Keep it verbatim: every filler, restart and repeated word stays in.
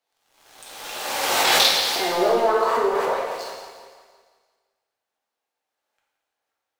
And a little more cool point.